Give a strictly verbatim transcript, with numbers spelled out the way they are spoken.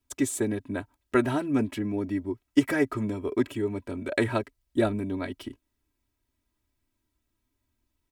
ꯀꯤ ꯁꯦꯅꯦꯠꯅ ꯄ꯭ꯔꯙꯥꯟ ꯃꯟꯇ꯭ꯔꯤ ꯃꯣꯗꯤꯕꯨ ꯏꯀꯥꯏ ꯈꯨꯝꯅꯕ ꯎꯠꯈꯤꯕ ꯃꯇꯝꯗ ꯑꯩꯍꯥꯛ ꯌꯥꯝꯅ ꯅꯨꯡꯉꯥꯏꯈꯤ ꯫